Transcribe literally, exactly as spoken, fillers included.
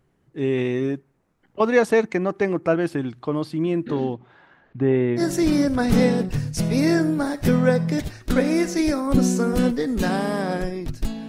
Eh, Podría ser que no tengo tal vez el conocimiento de... Busy in my head, spin like a record, crazy on a Sunday night.